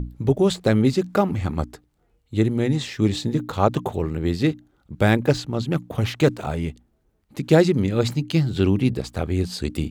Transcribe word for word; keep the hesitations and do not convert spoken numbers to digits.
بہٕ گوس تمہ وز کم ہٮ۪متھ ییٚلہ میٛٲنس شُرۍ سٕنٛد كھاتہٕ کھولنہٕ وز بینکس منٛز مےٚ كھوشكیتھ آیہ تکیاز مےٚ ٲسۍ نہٕ کٮ۪نٛہہ ضروٗری دستاویز سۭتۍ۔